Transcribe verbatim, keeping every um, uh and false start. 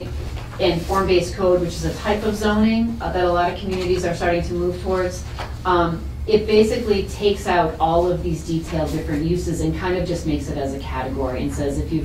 and form-based code, which is a type of zoning uh, that a lot of communities are starting to move towards. Um, it basically takes out all of these detailed different uses and kind of just makes it as a category and says if you